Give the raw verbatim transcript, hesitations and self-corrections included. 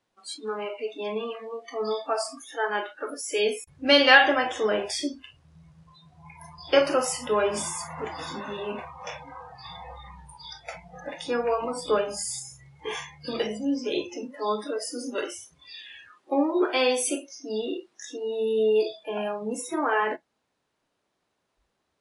Não é peguinha nenhuma, então não posso mostrar nada pra vocês. Melhor demaquilante. Eu trouxe dois, porque... Porque eu amo os dois do mesmo jeito, então eu trouxe os dois. Um é esse aqui, que é o micelar.